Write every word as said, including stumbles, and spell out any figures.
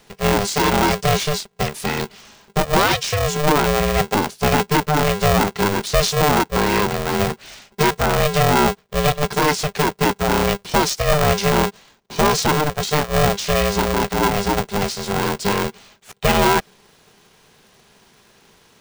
and satellite dishes, and food. But why choose one over both? For the pepperoni duo curves are smart by Yamamoto. Pepperoni duo, you get the classical pepperoni plus the original, plus one hundred percent real cheese unlike all these other places around town. Forget it.